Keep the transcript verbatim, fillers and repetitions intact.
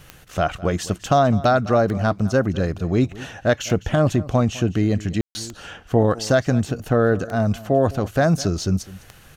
Fat waste of time. Bad driving happens every day of the week. Extra penalty points should be introduced for second, third and fourth offences.